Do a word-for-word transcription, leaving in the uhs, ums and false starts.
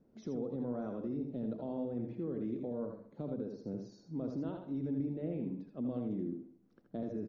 Sexual immorality and all impurity or covetousness must not even be named among you, as is